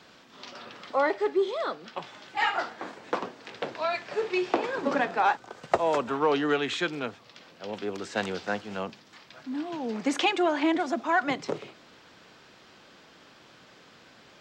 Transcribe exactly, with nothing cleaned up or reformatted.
Or it could be him. Oh. Never. Or it could be him. Look what I've got. Oh, Duro, you really shouldn't have. I won't be able to send you a thank you note. No, this came to Alejandro's apartment.